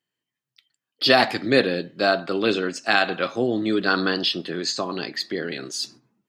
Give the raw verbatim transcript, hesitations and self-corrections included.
Jack admitted that the lizards added a whole new dimension to his sauna experience.